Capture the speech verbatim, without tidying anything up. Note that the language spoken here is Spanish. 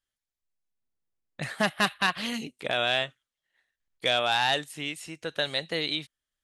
Cabal, cabal, sí, sí, totalmente.